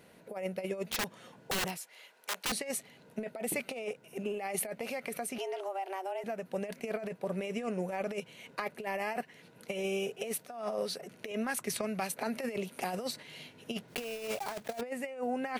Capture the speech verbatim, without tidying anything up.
cuarenta y ocho horas. Entonces, me parece que la estrategia que está siguiendo el gobernador es la de poner tierra de por medio en lugar de aclarar eh, estos temas que son bastante delicados y que a través de una